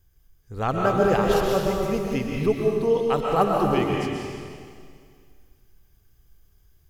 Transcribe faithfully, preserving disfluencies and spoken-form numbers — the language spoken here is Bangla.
রান্নাঘরে আসলা দেখতে দেখতে বিরক্ত আর ক্লান্ত হয়ে গেছে।